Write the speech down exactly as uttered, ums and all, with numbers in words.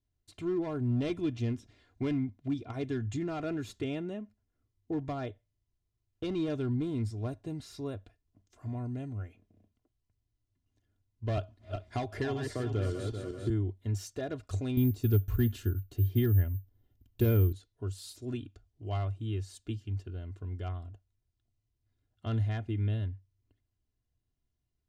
through our negligence when we either do not understand them or by any other means let them slip from our memory. But how careless are those who, instead of clinging to the preacher to hear him, doze or sleep while he is speaking to them from God. Unhappy men,